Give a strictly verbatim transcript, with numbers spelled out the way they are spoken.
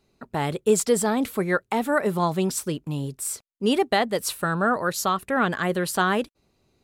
bed is designed for your ever-evolving sleep needs. Need a bed that's firmer or softer on either side?